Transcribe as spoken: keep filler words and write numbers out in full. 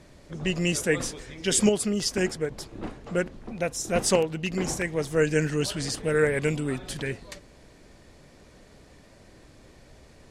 Big mistakes, just small mistakes, but but that's that's all. The big mistake was very dangerous with this weather. I don't do it today.